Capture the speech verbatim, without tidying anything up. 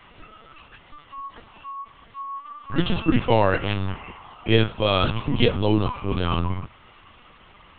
reaches pretty far, and if uh, you can get low enough cooldown,